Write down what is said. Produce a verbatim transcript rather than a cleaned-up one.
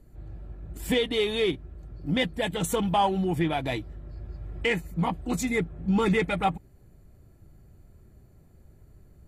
fédéré, mettre tête ensemble par un mauvais bagay. Et m'a continuer demander peuple